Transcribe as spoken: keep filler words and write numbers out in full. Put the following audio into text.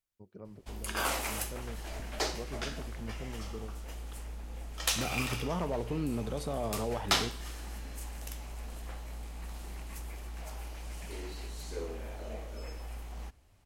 والكلام ده كله، انا كنت مهتم وقت الدراسه، كنت مهتم بالدراسه. لا انا كنت بهرب على طول من المدرسه اروح البيت.